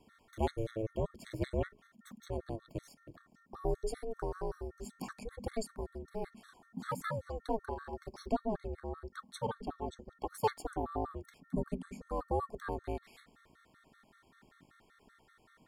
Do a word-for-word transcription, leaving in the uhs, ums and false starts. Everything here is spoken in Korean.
기술도 제작을 준비하고 있습니다. 언젠가 이 다큐멘터리에서 봤는데 화산분도가 그 굳어버리면 탕처럼 돼가지고 떡새처럼 거기 누가고 그 다음에